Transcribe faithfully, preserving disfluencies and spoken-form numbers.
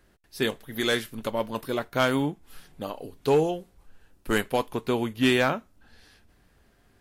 C'est un privilège pour nous capable rentrer la caillou dans auto, peu importe côté où il y a.